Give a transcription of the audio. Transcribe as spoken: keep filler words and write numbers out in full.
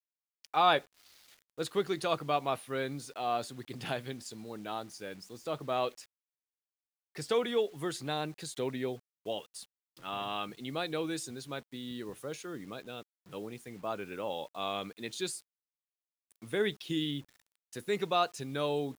All right, let's quickly talk about my friends uh, so we can dive into some more nonsense. Let's talk about custodial versus non-custodial wallets. Um, and you might know this, and this might be a refresher. You might not know anything about it at all. Um, and it's just very key to think about, to know,